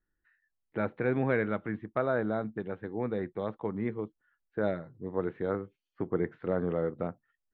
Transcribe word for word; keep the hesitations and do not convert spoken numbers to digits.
Las tres mujeres, la principal adelante, la segunda y todas con hijos. O sea, me parecía súper extraño, la verdad.